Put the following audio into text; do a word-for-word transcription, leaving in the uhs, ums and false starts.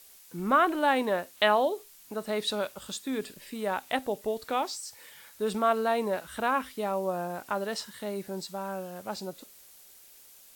Madeleine L. Dat heeft ze gestuurd via Apple Podcasts. Dus Madeleine, graag jouw uh, adresgegevens waar, uh, waar ze naartoe